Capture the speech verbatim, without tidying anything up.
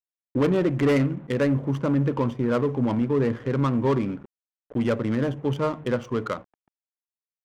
Werner Green era injustamente considerado como amigo de Hermann Göring, cuya primera esposa era sueca.